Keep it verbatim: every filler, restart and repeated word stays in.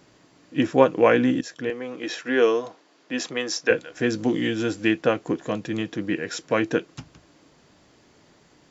If what Wylie is claiming is real, this means that Facebook users' data could continue to be exploited.